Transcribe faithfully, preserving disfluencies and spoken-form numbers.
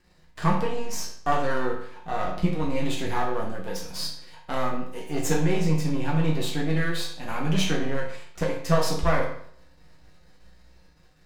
companies, other uh, people in the industry, how to run their business. Um, it's amazing to me how many distributors, and I'm a distributor, t- tell a supplier,